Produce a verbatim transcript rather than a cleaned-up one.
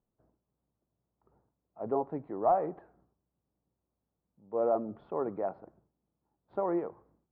I don't think you're right, but I'm sort of guessing. So are you.